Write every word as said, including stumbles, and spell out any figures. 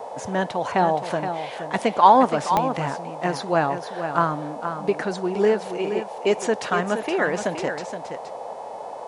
mental health, and I think all of us need that as well, um, because we live, it, it's a time of fear, isn't it?